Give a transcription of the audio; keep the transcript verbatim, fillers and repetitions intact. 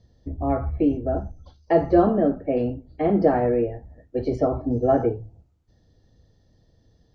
are fever, abdominal pain, and diarrhea, which is often bloody.